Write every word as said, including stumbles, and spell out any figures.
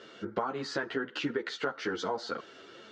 body-centered cubic structures also.